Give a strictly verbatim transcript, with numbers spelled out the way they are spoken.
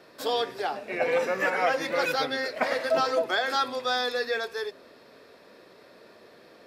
सोच जा अल्लाह दी कसम है एक नालों बहना मोबाइल है जेड़ा तेरी